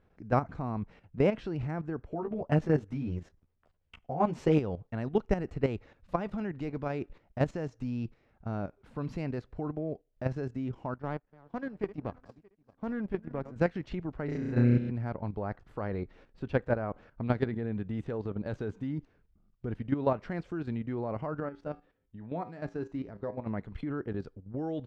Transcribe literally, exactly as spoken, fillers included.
dot com, they actually have their portable S S Ds on sale, and I looked at it today. five hundred gigabyte S S D uh, from SanDisk, portable S S D hard drive, one hundred fifty bucks. one hundred fifty bucks. It's actually cheaper prices than they even had on Black Friday. So check that out. I'm not going to get into details of an S S D, but if you do a lot of transfers and you do a lot of hard drive stuff, you want an S S D. I've got one on my computer. It is world